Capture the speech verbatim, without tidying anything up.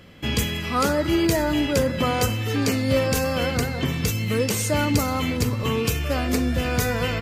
Hari yang berbahagia bersamamu, oh Kanda.